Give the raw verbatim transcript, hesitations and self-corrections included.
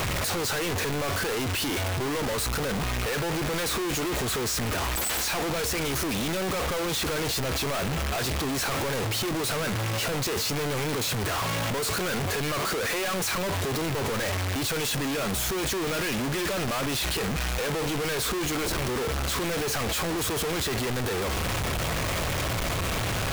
소사인 덴마크 에이피 롤러 머스크는 에버기본의 소유주를 고소했습니다. 사고 발생 이후 이 년 가까운 시간이 지났지만 아직도 이 사건의 피해 보상은 현재 진행형인 것입니다. 머스크는 덴마크 해양상업고등법원에 이천이십일 년 수에즈 운하를 육 일간 마비시킨 에버기본의 소유주를 상대로 손해배상 청구 소송을 제기했는데요.